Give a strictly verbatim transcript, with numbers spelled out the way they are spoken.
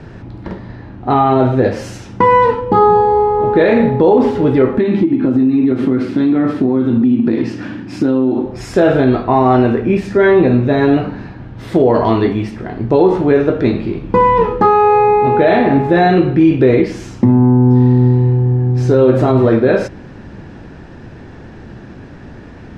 uh, this. Okay, both with your pinky because you need your first finger for the beat bass. So seven on the E string and then four on the E string, both with the pinky. Okay, and then B bass. So it sounds like this.